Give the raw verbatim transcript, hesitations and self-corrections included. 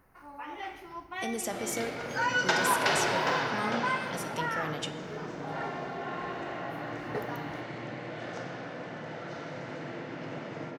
In this episode, we discuss her background as a thinker and educator.